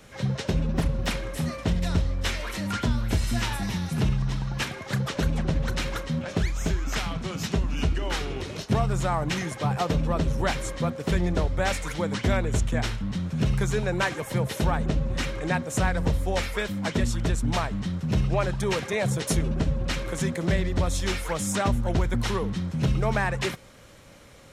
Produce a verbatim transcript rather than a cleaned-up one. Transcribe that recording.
Brothers are amused by other brothers' reps, but the thing you know best is where the gun is kept. Cause in the night you'll feel fright, and at the sight of a four-fifth, I guess you just might wanna do a dance or two, cause he can maybe bust you for self or with a crew. No matter if